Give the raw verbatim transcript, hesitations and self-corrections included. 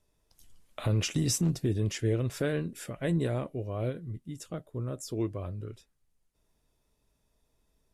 Anschließend wird in schweren Fällen für ein Jahr oral mit Itraconazol behandelt.